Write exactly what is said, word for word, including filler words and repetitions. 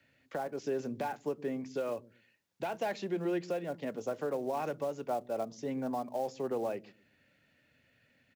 practices and bat flipping. So that's actually been really exciting on campus. I've heard a lot of buzz about that. I'm seeing them on all sort of like